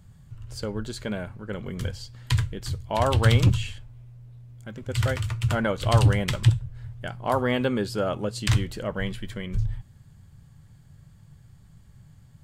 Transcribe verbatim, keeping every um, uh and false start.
So we're just gonna we're gonna wing this. It's R range. I think that's right. Oh no, it's R random. Yeah, R random is uh, lets you do a range between